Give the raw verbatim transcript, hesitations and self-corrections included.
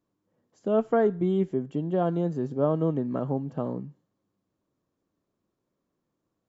Stir Fried Beef with Ginger Onions is well known in my hometown